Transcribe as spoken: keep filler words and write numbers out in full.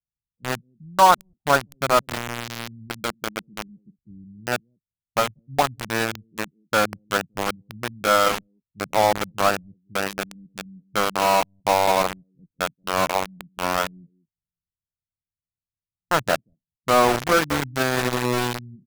It's not quite set up in Windows seven twenty sixteen yet, but once it is, it's fairly straightforward. It's a window with all the drives displayed, and you can turn off, pause, et cetera on the drive. Okay, so we're using